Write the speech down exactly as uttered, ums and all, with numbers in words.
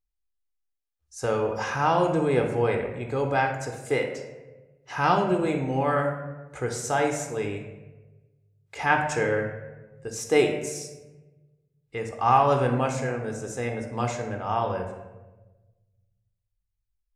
So how do we avoid it? You go back to fit. How do we more precisely capture the states? If olive and mushroom is the same as mushroom and olive,